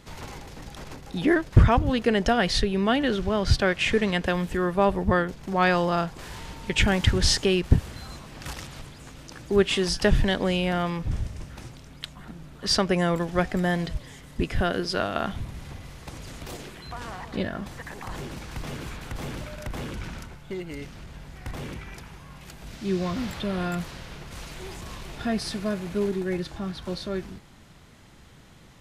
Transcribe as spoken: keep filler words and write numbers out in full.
you're probably gonna die, so you might as well start shooting at them with your revolver while uh, you're trying to escape. Which is definitely um, something I would recommend, because, uh, you know. You want uh, high survivability rate as possible, so I